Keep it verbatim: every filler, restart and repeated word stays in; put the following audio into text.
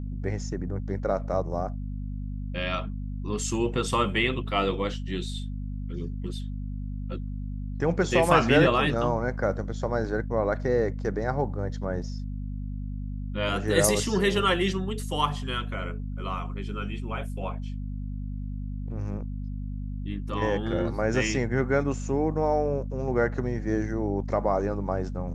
bem recebido, muito bem tratado lá. É, no Sul o pessoal é bem educado, eu gosto disso. Tem um pessoal Tem mais velho lá, que então? Não, né, cara? Tem um pessoal mais velho que mora lá que é, que é bem arrogante, mas... É, geral, existe um assim... regionalismo muito forte, né, cara? Sei lá, o regionalismo lá é forte. Uhum. Então... É, cara, mas tem... assim, o Rio Grande do Sul não é um, um lugar que eu me vejo trabalhando mais, não.